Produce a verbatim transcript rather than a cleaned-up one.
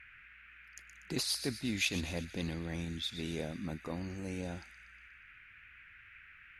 Distribution had been arranged via Magnolia.